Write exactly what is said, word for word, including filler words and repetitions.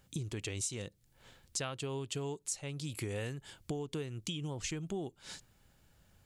应对针线。加州州参议员波顿蒂诺宣布，